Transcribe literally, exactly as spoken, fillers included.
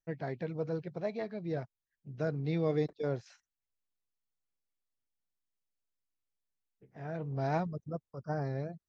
Title बदल के पता है क्या कर दिया? The new Avengers. यार मैं मतलब पता है,